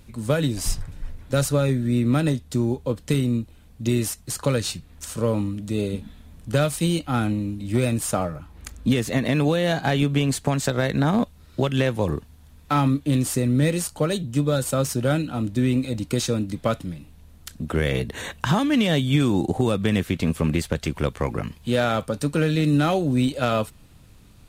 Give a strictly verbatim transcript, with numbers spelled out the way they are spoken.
values. That's why we managed to obtain this scholarship from the Daffy and U N S A R A. Yes, and, and where are you being sponsored right now? What level? I'm in Saint Mary's College, Juba, South Sudan. I'm doing education department. Great. How many are you who are benefiting from this particular program? Yeah, particularly now we are